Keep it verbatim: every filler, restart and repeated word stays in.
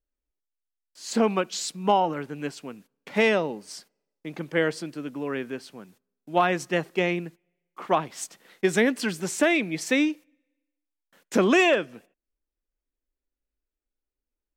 so much smaller than this one, pales in comparison to the glory of this one. Why is death gain? Christ. His answer is the same, you see? To live